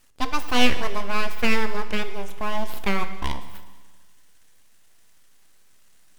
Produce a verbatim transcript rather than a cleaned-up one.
Skip a cent with a very solemn look on his voice, Scarface.